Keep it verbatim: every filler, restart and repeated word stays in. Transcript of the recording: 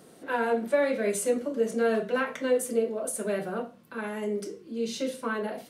Um, very, very simple. There's no black notes in it whatsoever, and you should find that